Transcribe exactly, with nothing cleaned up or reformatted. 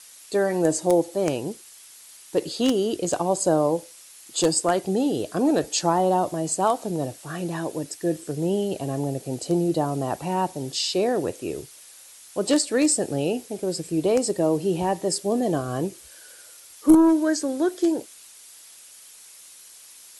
during this whole thing, but he is also just like me. I'm going to try it out myself. I'm going to find out what's good for me, and I'm going to continue down that path and share with you. Well, just recently, I think it was a few days ago, he had this woman on who was looking